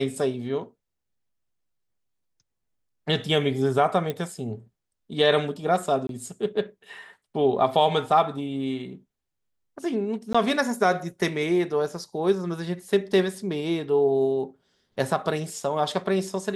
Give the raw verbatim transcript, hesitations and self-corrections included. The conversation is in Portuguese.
isso aí, viu? Eu tinha amigos exatamente assim. E era muito engraçado isso. Tipo, a forma, sabe, de. Assim, não, não havia necessidade de ter medo, essas coisas, mas a gente sempre teve esse medo, essa apreensão. Eu acho que a apreensão seria